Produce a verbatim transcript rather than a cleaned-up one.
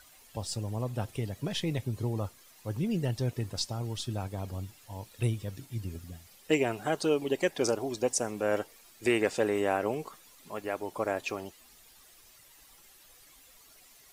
Passzolom a labdát, kérlek, mesélj nekünk róla, hogy mi minden történt a Star Wars világában a régebbi időkben. Igen, hát ugye kétezer-húsz december vége felé járunk, nagyjából karácsony